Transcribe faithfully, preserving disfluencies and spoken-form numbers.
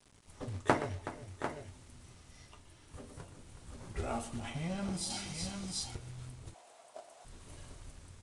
Dry off my hands. hands.